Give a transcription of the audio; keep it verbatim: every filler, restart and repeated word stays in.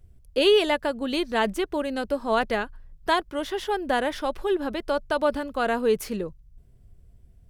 এই এলাকাগুলির রাজ্যে পরিণত হওয়াটা তাঁর প্রশাসন দ্বারা সফলভাবে তত্ত্বাবধান করা হয়েছিল।